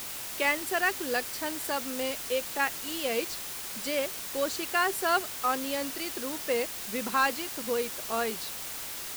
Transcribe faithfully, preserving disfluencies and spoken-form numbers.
कैंसरक लक्षणसभमे एकटा ई अछि जे कोशिकासभ अनियंत्रित रूपे विभाजित होइत अछि।